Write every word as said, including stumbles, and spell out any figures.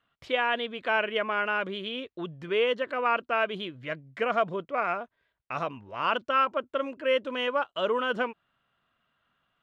पथ्यानि विकार्यमाणाभिः उद्वेजकवार्ताभिः व्यग्रः भूत्वा अहं वार्तापत्रं क्रेतुमेव अरुणधम्।